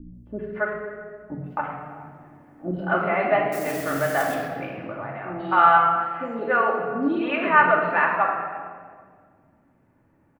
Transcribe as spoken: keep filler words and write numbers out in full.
For, okay, I bet it's different, but that's just me. What do I know? Uh, so, do you have a backup?